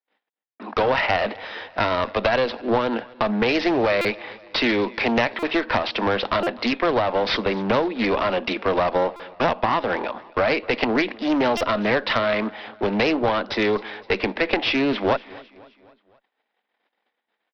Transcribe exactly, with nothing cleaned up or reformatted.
go ahead. Uh, but that is one amazing way to connect with your customers on a deeper level so they know you on a deeper level without bothering them, right? They can read emails on their time when they want to. They can pick and choose what